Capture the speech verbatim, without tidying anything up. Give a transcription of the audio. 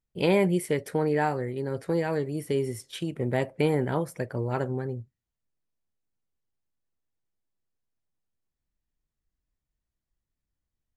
And he said twenty dollars. You know, twenty dollars these days is cheap. And back then, that was like a lot of money.